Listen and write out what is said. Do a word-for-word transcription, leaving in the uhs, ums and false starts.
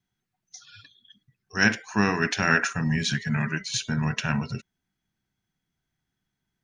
Red Crow retired from music in order to spend more time with her family.